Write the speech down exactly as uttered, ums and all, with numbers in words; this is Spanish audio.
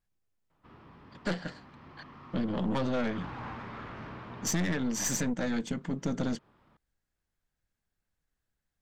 Bueno, vamos a ver. Sí, el sesenta y ocho punto tres.